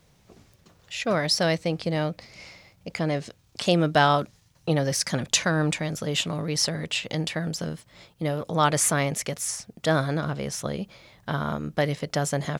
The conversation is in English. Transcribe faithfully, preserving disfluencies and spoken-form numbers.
Sure. So I think, you know, it kind of came about, you know, this kind of term translational research in terms of, you know, a lot of science gets done, obviously, um, but if it doesn't have